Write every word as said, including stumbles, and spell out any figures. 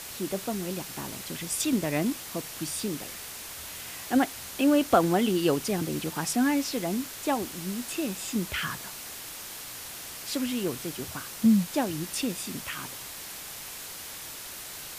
体都分为两大类，就是信的人和不信的人。那么因为本文里有这样的一句话，神爱世人，叫一切信他的，是不是有这句话？嗯，叫一切信他的。